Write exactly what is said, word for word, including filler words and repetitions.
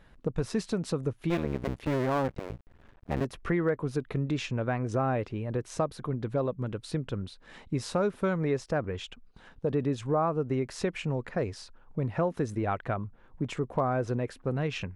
the persistence of the feeling of inferiority, and its prerequisite condition of anxiety and its subsequent development of symptoms is so firmly established that it is rather the exceptional case, when health is the outcome, which requires an explanation.